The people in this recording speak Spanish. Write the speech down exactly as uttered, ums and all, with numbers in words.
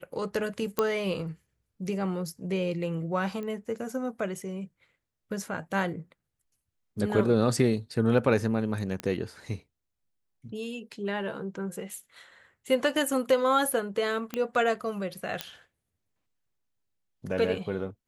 otro tipo de, digamos, de lenguaje en este caso me parece pues fatal. ¿De acuerdo? No, No, sí, si a uno le parece mal, imagínate a ellos. y claro, entonces siento que es un tema bastante amplio para conversar. Dale, de Pero, acuerdo.